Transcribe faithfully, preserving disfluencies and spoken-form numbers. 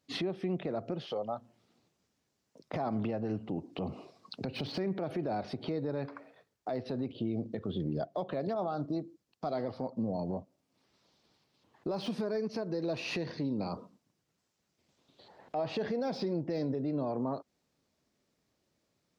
sino finché la persona cambia del tutto. Perciò sempre affidarsi, chiedere ai tzadikim e così via. Ok, andiamo avanti, paragrafo nuovo. La sofferenza della Shekhinah. La Shekhinah si intende di norma